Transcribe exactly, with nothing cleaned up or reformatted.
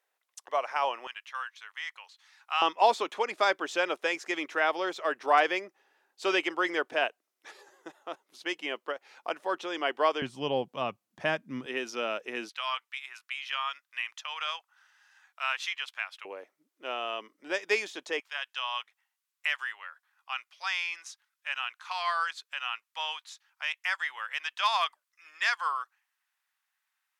about how and when to charge their vehicles. Um, also, twenty-five percent of Thanksgiving travelers are driving so they can bring their pet. Speaking of, pre- unfortunately, my brother's little uh, pet, his uh, his dog, his Bichon named Toto, uh, she just passed away. Um, they, they used to take that dog everywhere, on planes and on cars and on boats, I mean, everywhere. And the dog never